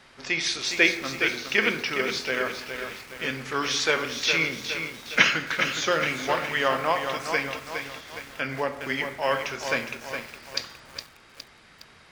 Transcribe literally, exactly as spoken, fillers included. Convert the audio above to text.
thesis statement that is given to us there in verse seventeen concerning what we are not to think and what we are to think.